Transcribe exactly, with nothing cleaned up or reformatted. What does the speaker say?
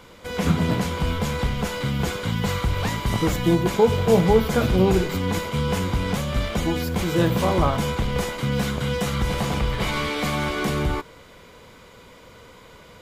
Rosquinha de coco ou rosca húngara, como se quiser falar.